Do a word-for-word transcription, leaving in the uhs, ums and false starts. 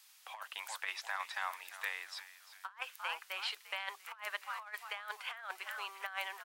parking space downtown these days. I think they should ban private cars downtown between nine and